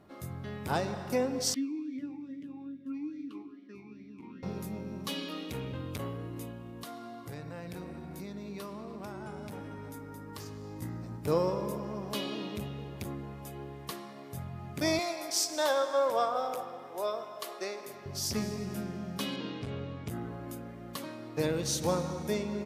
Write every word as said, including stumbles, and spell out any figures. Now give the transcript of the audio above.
I can see you when I look in your eyes, and though things never are what they seem, there is one thing